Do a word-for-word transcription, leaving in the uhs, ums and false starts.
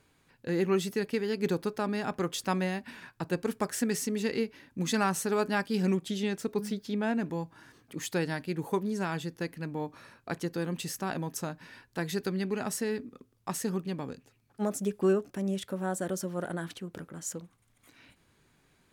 Je důležité taky vědět, kdo to tam je a proč tam je. A teprve pak si myslím, že i může následovat nějaký hnutí, že něco pocítíme, nebo už to je nějaký duchovní zážitek, nebo ať je to jenom čistá emoce. Takže to mě bude asi, asi hodně bavit. Moc děkuju, paní Ježková, za rozhovor a návštěvu Proklasu.